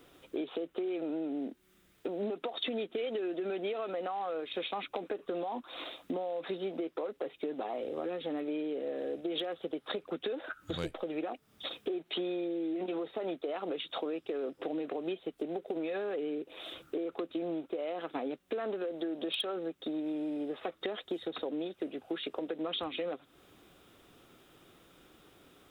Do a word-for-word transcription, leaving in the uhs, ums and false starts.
Et c'était une opportunité de, de me dire maintenant je change complètement mon fusil d'épaule parce que bah, voilà, j'en avais euh, déjà, c'était très coûteux tous ouais. ces produits-là. Et puis au niveau sanitaire, bah, j'ai trouvé que pour mes brebis c'était beaucoup mieux et, et côté immunitaire, enfin il y a plein de, de, de choses, qui, de facteurs qui se sont mis que du coup j'ai complètement changé ma